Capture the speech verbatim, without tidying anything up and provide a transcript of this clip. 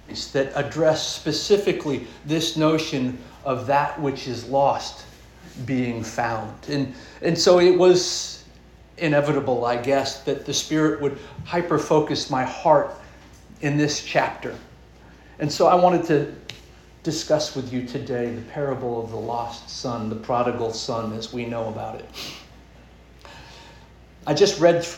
that address specifically this notion of that which is lost being found. And, and so it was inevitable, I guess, that the Spirit would hyper-focus my heart in this chapter. And so I wanted to discuss with you today the parable of the lost son, the prodigal son, as we know about it. I just read